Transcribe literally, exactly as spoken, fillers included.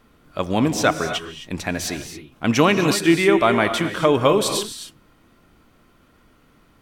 of women's suffrage in Tennessee. I'm joined in the studio by my two co-hosts,